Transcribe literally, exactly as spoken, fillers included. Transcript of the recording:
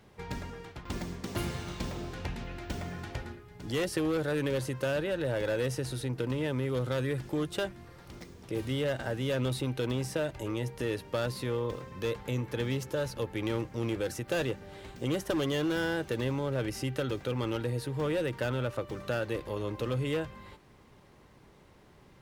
Y S U es Radio Universitaria, les agradece su sintonía, amigos Radio Escucha, que día a día nos sintoniza en este espacio de entrevistas Opinión Universitaria. En esta mañana tenemos la visita al doctor Manuel de Jesús Joya, decano de la Facultad de Odontología